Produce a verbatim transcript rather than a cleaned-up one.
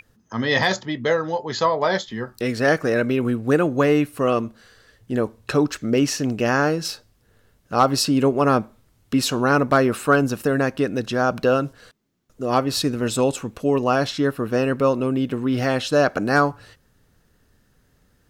I mean, it has to be better than what we saw last year. Exactly. And I mean, we went away from, you know, Coach Mason guys. Obviously, you don't want to be surrounded by your friends if they're not getting the job done. Obviously, the results were poor last year for Vanderbilt. No need to rehash that. But now,